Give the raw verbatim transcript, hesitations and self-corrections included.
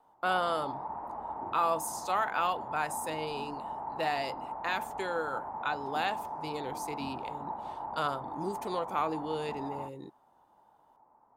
Um, I'll start out by saying that after I left the inner city and um, moved to North Hollywood and then